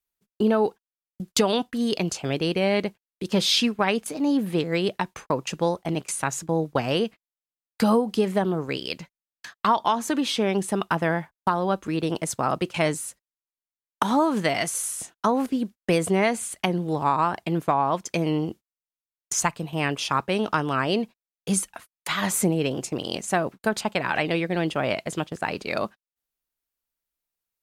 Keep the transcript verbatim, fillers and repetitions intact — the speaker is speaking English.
you know, don't be intimidated because she writes in a very approachable and accessible way. Go give them a read. I'll also be sharing some other follow-up reading as well, because all of this, all of the business and law involved in secondhand shopping online is fascinating to me. So go check it out. I know you're going to enjoy it as much as I do.